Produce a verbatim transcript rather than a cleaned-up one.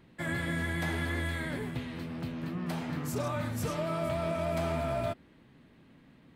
Time's up.